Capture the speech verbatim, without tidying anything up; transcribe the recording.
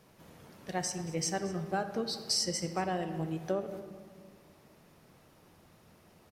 Tras ingresar unos datos, se separa del monitor